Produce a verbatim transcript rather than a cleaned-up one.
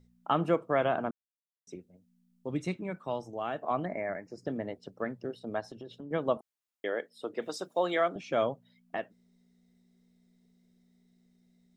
I'm Joe Peretta, and I'm this evening. We'll be taking your calls live on the air in just a minute to bring through some messages from your loved spirit. So give us a call here on the show at